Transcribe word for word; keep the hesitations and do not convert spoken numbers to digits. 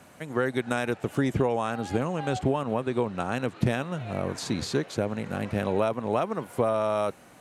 Very good night at the free throw line as they only missed one. One, they go nine of ten. Uh, let's see, six, seven, eight, nine, ten, eleven. eleven of uh,